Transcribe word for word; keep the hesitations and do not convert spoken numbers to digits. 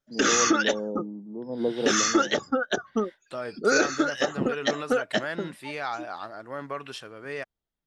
اللي هو ال اللون الأزرق اللي هناك ده. طيب في عندنا يا فندم غير اللون الأزرق كمان في ع ع ألوان برضه شبابية